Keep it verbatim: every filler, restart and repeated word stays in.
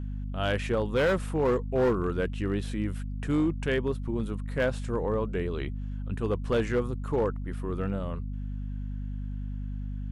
I shall therefore order that you receive two tablespoons of castor oil daily, until the pleasure of the court be further known.